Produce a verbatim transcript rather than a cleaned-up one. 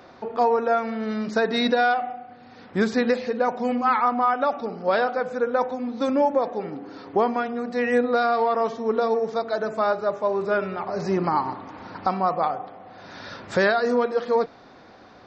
قولا سديدا يصلح لكم أعمالكم ويغفر لكم ذنوبكم ومن يطع الله ورسوله فقد فاز فوزا عظيما. أما بعد، فيا أيها الإخوة